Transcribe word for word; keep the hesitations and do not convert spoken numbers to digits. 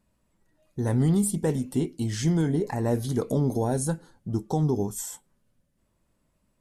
La municipalité est jumelée à la ville hongroise de Condroz.